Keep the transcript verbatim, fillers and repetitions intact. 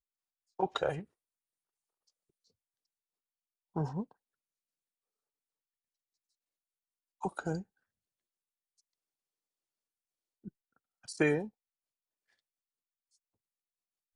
Okay. Mh-mh. Okay. Sì.